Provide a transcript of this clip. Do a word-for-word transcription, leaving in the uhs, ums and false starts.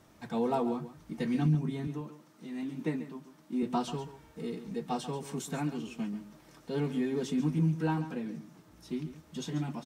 acabó el agua y terminan muriendo en el intento y de paso, eh, de paso frustrando su sueño. Entonces lo que yo digo es, si uno tiene un plan previo, ¿sí? Yo sé que me pasó.